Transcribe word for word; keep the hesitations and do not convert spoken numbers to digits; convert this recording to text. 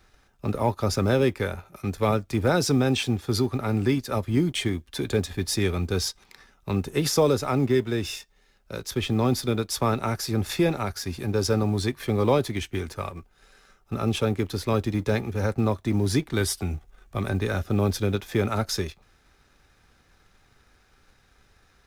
und auch aus Amerika. Und weil diverse Menschen versuchen, ein Lied auf YouTube zu identifizieren, das, und ich soll es angeblich äh, zwischen neunzehnhundertzweiundachtzig und vierundachtzig in der Sendung Musik für junge Leute gespielt haben. Und anscheinend gibt es Leute, die denken, wir hätten noch die Musiklisten beim N D R von neunzehnhundertvierundachtzig.